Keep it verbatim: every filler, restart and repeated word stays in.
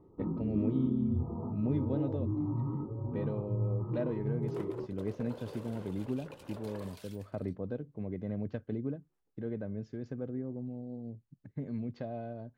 Es como muy, muy bueno todo. Pero claro, yo creo que si, si lo hubiesen hecho así como película, tipo, no sé, pues Harry Potter, como que tiene muchas películas, creo que también se hubiese perdido como mucha,